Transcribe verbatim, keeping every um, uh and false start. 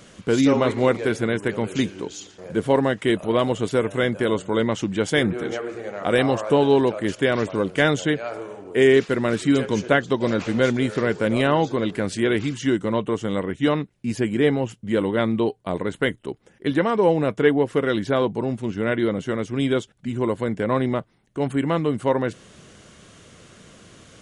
pedir más muertes en este conflicto, de forma que podamos hacer frente a los problemas subyacentes. Haremos todo lo que esté a nuestro alcance. He permanecido en contacto con el primer ministro Netanyahu, con el canciller egipcio y con otros en la región, y seguiremos dialogando al respecto. El llamado a una tregua fue realizado por un funcionario de Naciones Unidas, dijo la fuente anónima, confirmando informes